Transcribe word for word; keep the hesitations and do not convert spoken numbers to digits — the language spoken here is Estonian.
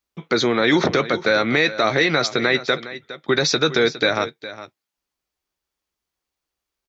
Õppesuuna juhtõpetaja Meta Heinaste näitab, kuidas seda tööd teha.